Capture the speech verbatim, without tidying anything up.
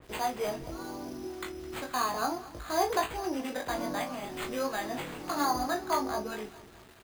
Saja. Sekarang, kalian pasti menjadi bertanya-tanya, di mana pengalaman kaum aborigin